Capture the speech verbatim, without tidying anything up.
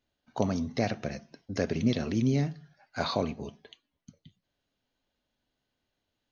com a intèrpret de primera línia a Hollywood.